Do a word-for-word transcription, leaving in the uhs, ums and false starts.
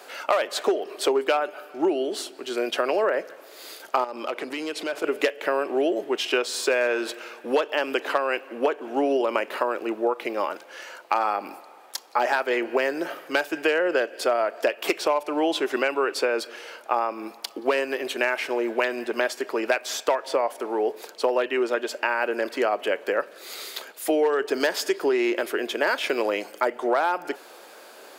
All right, it's cool. So we've got rules, which is an internal array. Um, a convenience method of getCurrentRule, which just says what am the current, what rule am I currently working on? Um, I have a when method there that uh, that kicks off the rule. So if you remember, it says um, when internationally, when domestically. That starts off the rule. So all I do is I just add an empty object there. For domestically and for internationally, I grab the